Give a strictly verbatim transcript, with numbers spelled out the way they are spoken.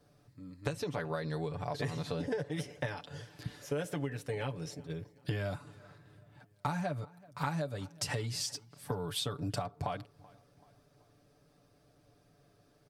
Mm-hmm. That seems like right in your wheelhouse, honestly. Yeah. So that's the weirdest thing I've listened to. Yeah. I have I have a taste for certain top pod.